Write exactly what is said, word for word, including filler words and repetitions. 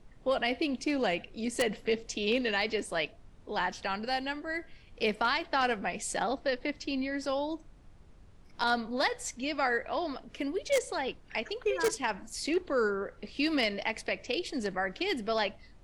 Well, and I think too, like you said fifteen, and I just like latched onto that number. If I thought of myself at fifteen years old, um, let's give our, oh, can we just like, I think we just have superhuman expectations of our kids, but like,